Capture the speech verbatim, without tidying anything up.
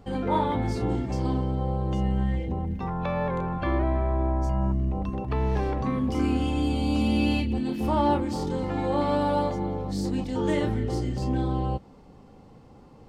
The walls were tight, and deep in the forest of woe, sweet deliverance is not.